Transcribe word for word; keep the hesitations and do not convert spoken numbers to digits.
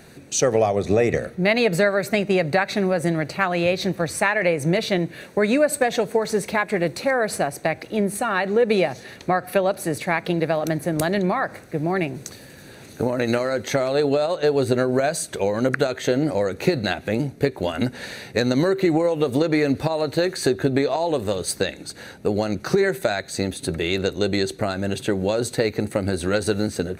several hours later. Many observers think the abduction was in retaliation for Saturday's mission, where U S Special Forces captured a terror suspect inside Libya. Mark Phillips is tracking developments in London. Mark, good morning. Good morning, Nora. Charlie. Well, it was an arrest or an abduction or a kidnapping. Pick one. In the murky world of Libyan politics, it could be all of those things. The one clear fact seems to be that Libya's prime minister was taken from his residence in a